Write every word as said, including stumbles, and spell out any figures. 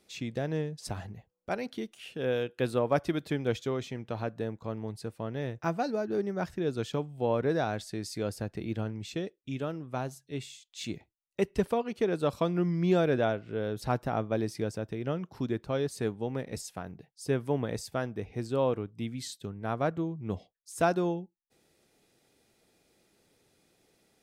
چیدن صحنه. برای اینکه یک قضاوتی بتونیم داشته باشیم تا حد امکان منصفانه، اول باید ببینیم وقتی رضا شاه وارد عرصه سیاست ایران میشه، ایران وضعش چیه؟ اتفاقی که رضاخان رو میاره در سطح اول سیاست ایران کودتای سوم اسفند. سوم اسفند هزار و دویست و نود و نه. صد و